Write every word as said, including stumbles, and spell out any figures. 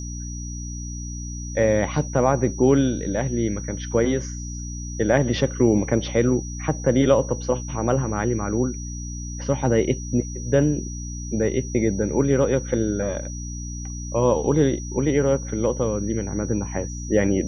آه، حتى بعد الجول الاهلي ما كانش كويس. الاهلي شكله ما كانش حلو، حتى ليه لقطه بصراحه عملها مع علي معلول، بصراحه ضايقتني جدا. ضايقتني جدا. قول لي رايك في ال اه قول لي قول لي ايه رايك في اللقطه دي من عماد النحاس يعني؟